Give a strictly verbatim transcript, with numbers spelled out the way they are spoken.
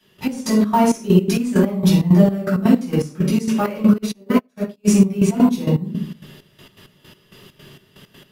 piston high-speed diesel engine and the locomotives produced by English Electric using these engines